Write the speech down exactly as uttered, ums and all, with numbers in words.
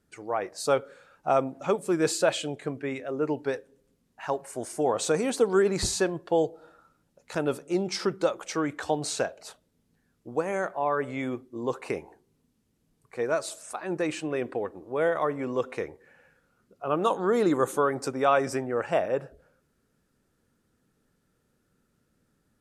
to write. So um, hopefully this session can be a little bit helpful for us. So here's the really simple kind of introductory concept. Where are you looking? Okay, that's foundationally important. Where are you looking? And I'm not really referring to the eyes in your head.